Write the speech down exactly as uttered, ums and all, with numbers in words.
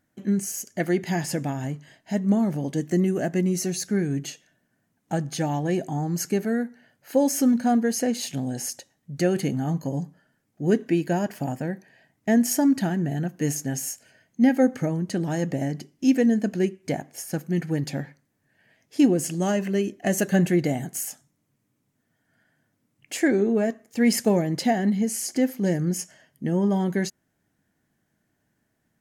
Every passerby had marveled at the new Ebenezer Scrooge, a jolly almsgiver, fulsome conversationalist, doting uncle, would-be godfather, and sometime man of business, never prone to lie abed even in the bleak depths of midwinter. He was lively as a country dance. True, at threescore and ten his stiff limbs no longer